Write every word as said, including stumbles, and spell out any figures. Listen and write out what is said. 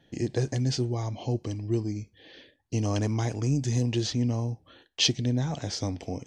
It, and this is why I'm hoping really, you know, and it might lead to him just, you know, chickening out at some point.